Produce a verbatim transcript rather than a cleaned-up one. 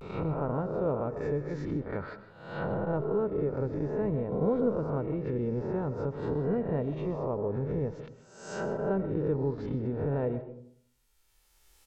Ага, так, в списках. А в вкладке «Расписание» можно посмотреть время сеансов, узнать наличие свободных мест. Санкт-Петербургский дельфинарий.